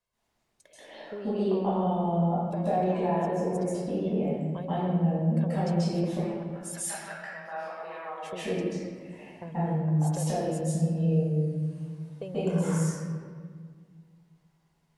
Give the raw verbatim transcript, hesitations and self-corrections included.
We are very glad as always to be here. I'm um, coming to you from Suffolk, where we are on retreat and studying some new things